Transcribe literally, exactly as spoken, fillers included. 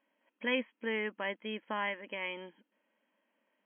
Place blue by d five again.